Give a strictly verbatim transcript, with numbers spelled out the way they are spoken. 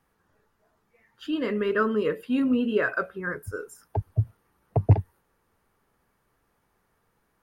Keenan made only a few media appearances.